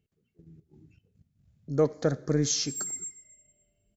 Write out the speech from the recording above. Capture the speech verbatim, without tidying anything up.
доктор прыщик